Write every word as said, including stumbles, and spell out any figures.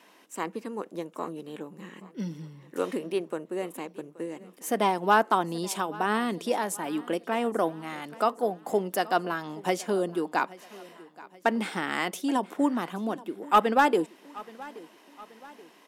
สารพิษทั้งหมดยังกองอยู่ในโรงงานรวมถึงดินปนเปื้อนทรายปนเปื้อนแสดงว่าตอนนี้ชาวบ้านที่อาศัยอยู่ใกล้ๆโรงงานก็คงจะกำลังเผชิญอยู่กับปัญหาที่เราพูดมาทั้งหมดอยู่เอาเป็นว่าเดี๋ยว